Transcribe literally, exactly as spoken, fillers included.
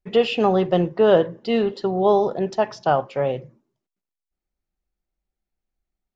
traditionally been good due to wool and textile trade.